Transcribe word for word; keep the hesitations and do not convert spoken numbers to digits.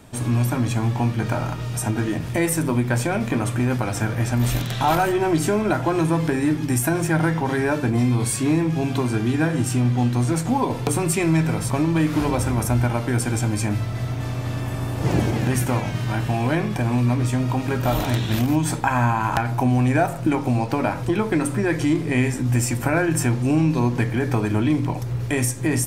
Nuestra misión completada, bastante bien. Esta es la ubicación que nos pide para hacer esa misión. Ahora hay una misión la cual nos va a pedir distancia recorrida teniendo cien puntos de vida y cien puntos de escudo. Son cien metros, con un vehículo va a ser bastante rápido hacer esa misión. Listo, como ven tenemos una misión completada. Venimos a la comunidad locomotora y lo que nos pide aquí es descifrar el segundo decreto del Olimpo. Es este.